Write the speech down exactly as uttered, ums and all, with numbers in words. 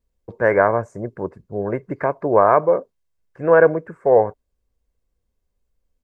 Eu pegava assim, pô, tipo, um litro de catuaba, que não era muito forte.